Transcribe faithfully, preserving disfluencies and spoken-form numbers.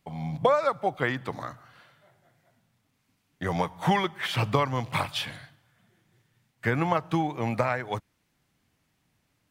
Bă, de pocăitul, mă! Eu mă culc și adorm în pace. Că numai Tu îmi dai o